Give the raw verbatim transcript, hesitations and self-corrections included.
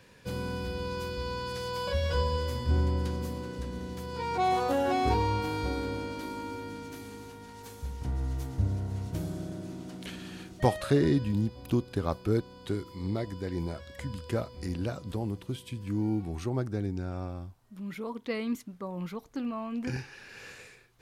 Portrait d'une hypnothérapeute, Magdalena Kubica est là dans notre studio. Bonjour Magdalena. Bonjour James, bonjour tout le monde.